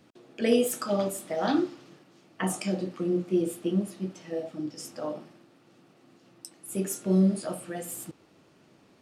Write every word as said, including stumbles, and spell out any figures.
Please call Stella. Ask her to bring these things with her from the store. Six spoons of fresh